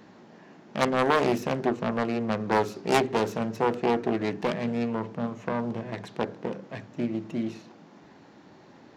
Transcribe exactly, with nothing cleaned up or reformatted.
An alert is sent to family members if the sensor fails to detect any movement from the expected activities.